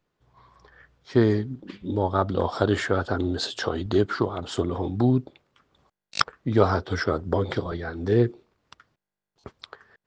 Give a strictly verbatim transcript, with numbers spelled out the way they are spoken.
که ما قبل آخرش شاید همین مثل چای دبش و همساله هم بود، یا حتی شاید بانک آینده